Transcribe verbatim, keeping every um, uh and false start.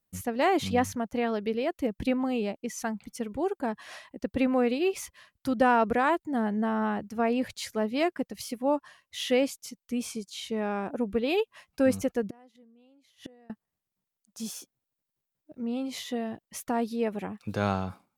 Представляешь, я Мгм. смотрела билеты прямые из Санкт-Петербурга. Это прямой рейс туда-обратно на двоих человек. Это всего шесть тысяч э, рублей. То М. есть это даже меньше, дес- меньше ста евро. Да.